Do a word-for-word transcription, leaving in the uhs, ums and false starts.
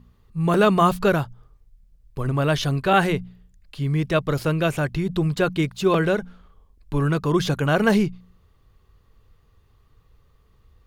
मला माफ करा, पण मला शंका आहे की मी त्या प्रसंगासाठी तुमच्या केकची ऑर्डर पूर्ण करू शकणार नाही.